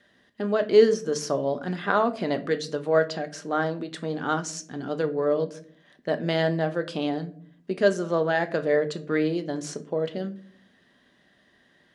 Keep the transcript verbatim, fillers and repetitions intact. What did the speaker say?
And what is the soul, and how can it bridge the vortex lying between us and other worlds that man never can, because of the lack of air to breathe and support him?